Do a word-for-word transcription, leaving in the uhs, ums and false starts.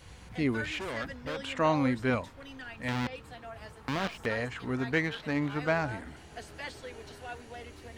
He was short, but strongly built, and his mustache were the biggest things about him.